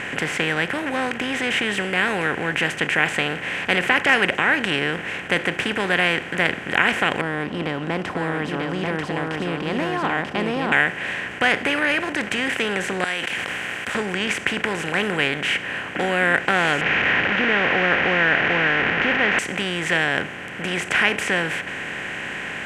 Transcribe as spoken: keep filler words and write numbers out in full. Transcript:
to say like, oh, well, these issues now we're, we're just addressing. And in fact, I would argue that the people that I that I thought were, you know, mentors you or know, leaders mentors in our community, and they are, and they are, but they were able to do things like police people's language, or um, you know, or or or give us these uh, these types of